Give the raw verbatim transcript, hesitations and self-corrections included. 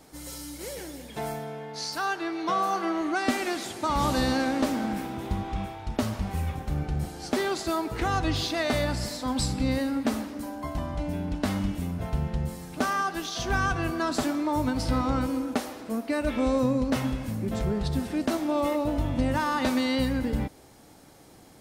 Sunday morning rain is falling, still some cover shares some skin. Clouds are shrouding us in moments unforgettable. You twist to fit the mold that I am in.